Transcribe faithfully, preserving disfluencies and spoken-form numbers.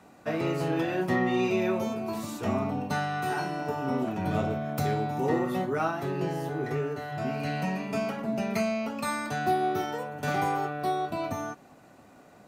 With me with the sun and the moon, well, they'll both rise with me.